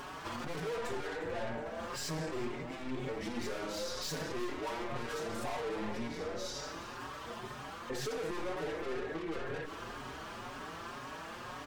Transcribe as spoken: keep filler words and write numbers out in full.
Simply be in Jesus, simply one person following Jesus. As soon as we look at the